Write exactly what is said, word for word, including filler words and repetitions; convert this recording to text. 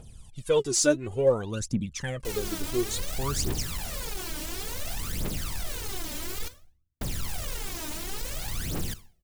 He felt a sudden horror lest he be trampled under the hooves of horses.